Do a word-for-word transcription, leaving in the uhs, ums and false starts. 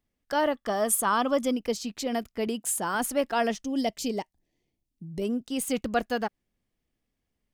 ಸರ್ಕಾರಕ್ಕ ಸಾರ್ವಜನಿಕ ಶಿಕ್ಷಣದ್ ಕಡಿಗ್ ಸಾಸ್ವೆ ಕಾಳಷ್ಟೂ ಲಕ್ಷಿಲ್ಲ, ಬೆಂಕಿ ಸಿಟ್ ಬರ್ತದ.